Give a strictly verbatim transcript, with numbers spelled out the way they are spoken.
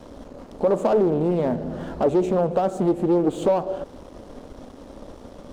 Quando eu falo em linha, a gente não está se referindo só